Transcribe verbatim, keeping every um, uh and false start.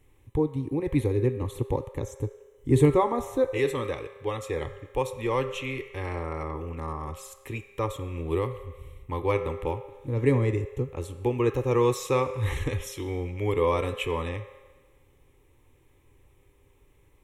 di un episodio del nostro podcast. Io sono Thomas e io sono Dale. Buonasera. Il post di oggi è una scritta su un muro, ma guarda un po', non l'avremmo mai detto, la sbombolettata rossa su un muro arancione.